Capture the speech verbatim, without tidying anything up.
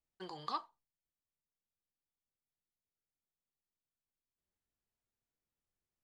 건가?